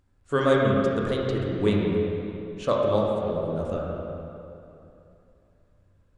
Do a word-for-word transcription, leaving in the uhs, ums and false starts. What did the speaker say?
For a moment, the painted wing shut them off from one another.